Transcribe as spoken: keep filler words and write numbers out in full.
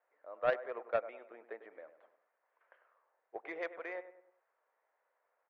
andai pelo caminho do entendimento. O que repreende